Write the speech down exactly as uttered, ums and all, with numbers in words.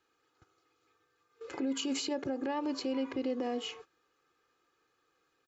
включи все программы телепередач